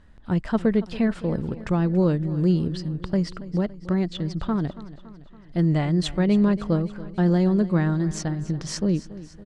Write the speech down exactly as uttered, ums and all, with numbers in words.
I covered it carefully with dry wood and leaves and placed wet branches upon it, and then, spreading my cloak, I lay on the ground and sank into sleep.